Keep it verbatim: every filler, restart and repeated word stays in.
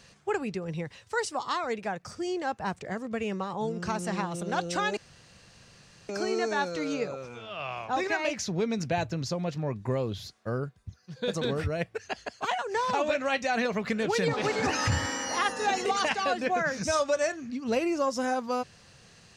What are we doing here? First of all, I already got to clean up after everybody in my own casa house. I'm not trying to clean up after you. Oh. Okay? I think that makes women's bathrooms so much more gross. Er, that's a word, right? I don't know. I went right downhill from conniption. When you're, when you're, after that, you lost all his words. No, but then you ladies also have uh,